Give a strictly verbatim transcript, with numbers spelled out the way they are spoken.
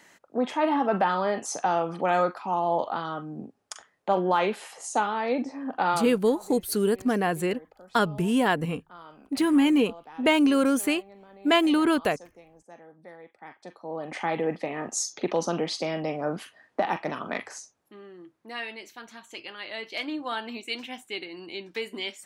we try to have a balance of what I would call um, the life side. मुझे वो खूबसूरत मनाजिर अब भी याद हैं जो मैंने बेंगलुरु से मंगलुरु तक very practical and try to advance people's understanding of the economics. Mm. No, and it's fantastic, and I urge anyone who's interested in, in business